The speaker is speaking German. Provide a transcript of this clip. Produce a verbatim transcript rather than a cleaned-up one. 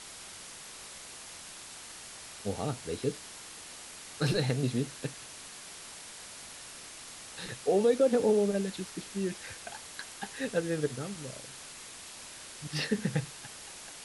Oha, welches? Nenn ich mich. Oh mein Gott, ich habe Mobile Legends gespielt. Also wir mit Namen waren.